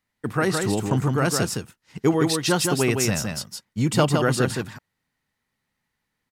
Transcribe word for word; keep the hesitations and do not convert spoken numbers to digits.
Your price, price tool from, from Progressive. Progressive. It works, it works just, just the way, the way it sounds. sounds. You tell, you tell Progressive, Progressive